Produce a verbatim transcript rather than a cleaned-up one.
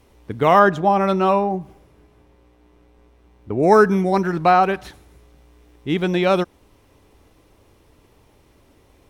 The guards wanted to know. The warden wondered about it. Even the other